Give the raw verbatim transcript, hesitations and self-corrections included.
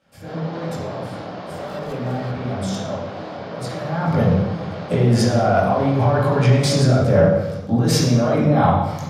February twelfth, Friday, nine p m So, what's going to happen is uh, all you hardcore jinxes out there listening right now,